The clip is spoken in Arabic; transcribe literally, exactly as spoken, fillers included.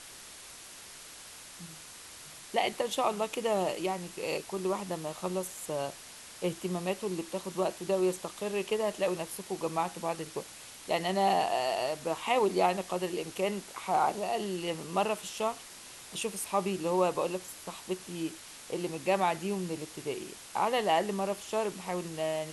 إمم. لأ أنت إن شاء الله كده يعني ك كل واحد أمّا يخلّص اهتماماته اللي بتاخد وقته ده ويستقر كده، هتلاقوا نفسكم جمّعتوا بعض الك يعني أنا آآ باحاول يعني قدر الإمكان ح على الأقل مرّة في الشهر أشوف أصحابي اللي هو باقول لك صاحبتي اللي من الجامعة دي ومن الابتدائي، على الأقل مرّة في الشهر بنحاول ن